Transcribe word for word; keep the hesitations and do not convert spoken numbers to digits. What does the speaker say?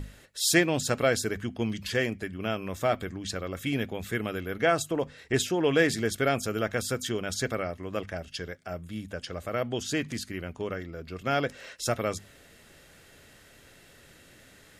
Se non saprà essere più convincente di un anno fa, per lui sarà la fine, conferma dell'ergastolo e solo l'esile speranza della Cassazione a separarlo dal carcere a vita. Ce la farà Bossetti, scrive ancora il giornale, saprà